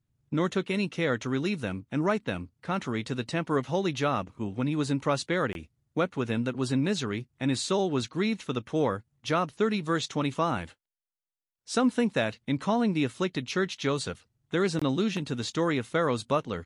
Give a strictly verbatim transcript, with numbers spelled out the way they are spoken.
nor took any care to relieve them and right them, contrary to the temper of holy Job, who, when he was in prosperity, wept with him that was in misery, and his soul was grieved for the poor. Job thirty verse twenty-five. Some think that, in calling the afflicted church Joseph, there is an allusion to the story of Pharaoh's butler,